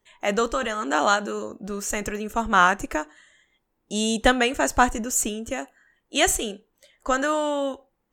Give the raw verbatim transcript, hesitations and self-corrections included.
é doutoranda lá do, do Centro de Informática e também faz parte do Cynthia. E assim, quando